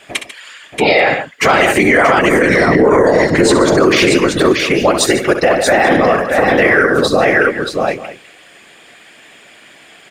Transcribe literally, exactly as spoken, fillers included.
Yeah, trying to figure out, trying to figure out where, because there was no shape, there was no shape. Once they put that bag on it, from there, it was like, it was like,